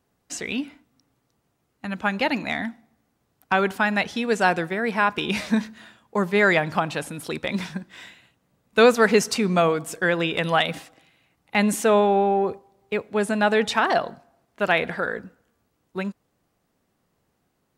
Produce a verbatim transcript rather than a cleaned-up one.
nursery, and upon getting there, I would find that he was either very happy or very unconscious and sleeping. Those were his two modes early in life. And so it was another child that I had heard.